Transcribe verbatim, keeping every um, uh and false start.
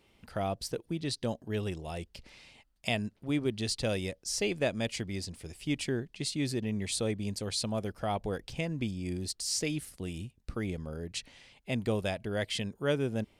crops that we just don't really like. And we would just tell you, save that metribuzin for the future. Just use it in your soybeans or some other crop where it can be used safely pre-emerge and go that direction rather than